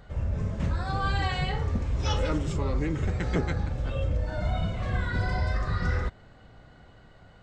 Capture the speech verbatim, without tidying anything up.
I'm just following him.